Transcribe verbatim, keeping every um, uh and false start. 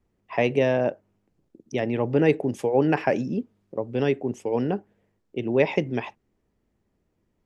حاجة يعني ربنا يكون في عوننا حقيقي. ربنا يكون في عوننا. الواحد محتاج